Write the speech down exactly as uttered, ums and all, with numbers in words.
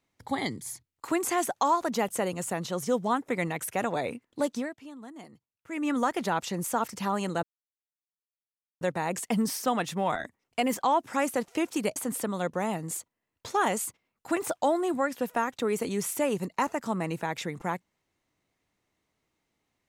Quince. Quince has all the jet-setting essentials you'll want for your next getaway, like European linen, premium luggage options, soft Italian leather bags, and so much more. And is all priced at fifty to similar brands. Plus, Quince only works with factories that use safe and ethical manufacturing practices.